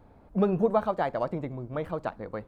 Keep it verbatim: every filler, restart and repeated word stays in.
มึงพูดว่าเข้าใจแต่ว่าจริงๆมึงไม่เข้าใจเลยเว้ย